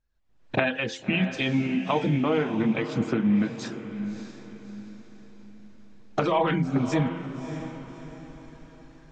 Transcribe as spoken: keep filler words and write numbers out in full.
Äh, er spielt in, auch in neueren Actionfilmen mit. Also auch in, in